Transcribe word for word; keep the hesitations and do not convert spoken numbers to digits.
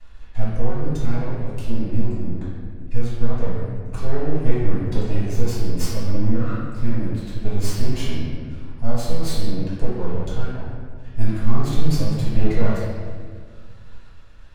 had borne the title of King Newland, his brother clearly ignorant of the existence of a nearer claimant to the distinction, also assumed the royal title, and caused himself to be addressed